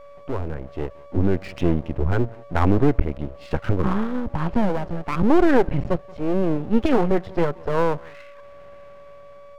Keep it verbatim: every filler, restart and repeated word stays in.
또 하나 이제 오늘 주제이기도 한 나무를 베기 시작한 겁니다. 아, 맞아요, 맞아요. 나무를 뱄었지. 이게 오늘 주제였죠.